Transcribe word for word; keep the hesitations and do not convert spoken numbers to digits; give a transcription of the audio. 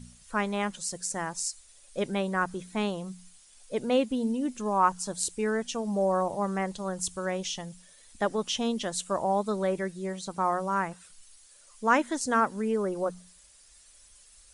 financial success. It may not be fame. It may be new draughts of spiritual, moral, or mental inspiration that will change us for all the later years of our life. Life is not really what